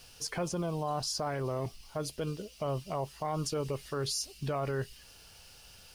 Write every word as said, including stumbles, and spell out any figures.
His cousin-in-law Silo, husband of Alfonso the First's daughter